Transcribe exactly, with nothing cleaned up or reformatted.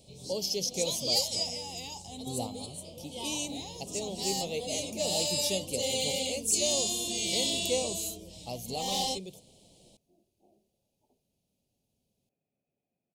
או שיש כאוס באתר. למה? כי אם אתם אומרים הרי אין כאוס, ראיתי צ'רקי, אין כאוס, אין כאוס, אז למה אנשים בתחום?